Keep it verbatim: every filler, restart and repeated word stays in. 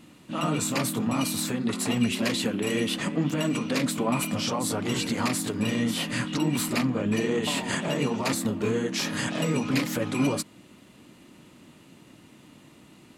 Alles, was du machst, das finde ich ziemlich lächerlich. Und wenn du denkst, du hast ne Chance, sag ich, die hast du nicht. Du bist langweilig, ey, oh, was ne Bitch. Ey, oh, blieb, wer du hast